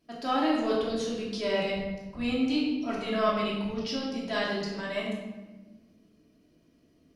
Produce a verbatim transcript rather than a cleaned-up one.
Il attore vuotò il suo bicchiere, quindi ordinò a Menicuccio di dare il rimanente.